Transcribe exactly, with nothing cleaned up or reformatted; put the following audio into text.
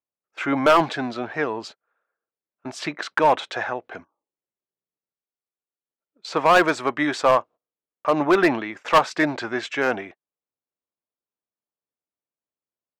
through mountains and hills, and seeks God to help him. Survivors of abuse are unwillingly thrust into this journey.